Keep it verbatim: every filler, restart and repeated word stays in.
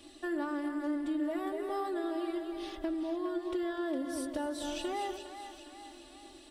Allein sind die Länder naiv, der Mond, der ist das Schiff.